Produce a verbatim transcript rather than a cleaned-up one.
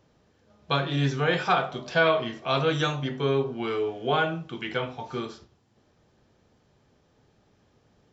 but it is very hard to tell if other young people will want to become hawkers